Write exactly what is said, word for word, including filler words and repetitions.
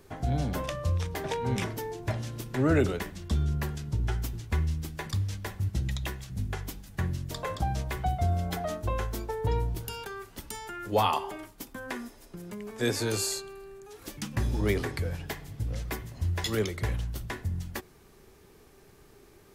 Mm. Mm. Really good. Wow. This is really good. Really good.